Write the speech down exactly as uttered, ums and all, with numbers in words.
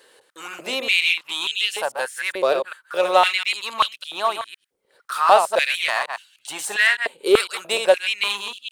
उं'दी मेरी टीम दे सदस्य पर करलाने दी हिम्मत कि'यां होई, खास करियै जिसलै एह् उं'दी गलती नेईं ही।